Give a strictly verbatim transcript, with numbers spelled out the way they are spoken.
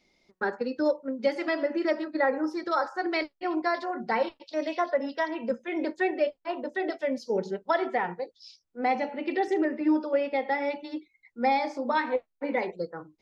बात करी तो जैसे मैं मिलती रहती हूँ खिलाड़ियों से, तो अक्सर मैंने उनका जो डाइट लेने का तरीका है डिफरेंट डिफरेंट देखा है डिफरेंट डिफरेंट स्पोर्ट्स में। फॉर एग्जाम्पल, मैं जब क्रिकेटर से मिलती हूँ तो वो ये कहता है कि मैं सुबह हेवी डाइट लेता हूँ,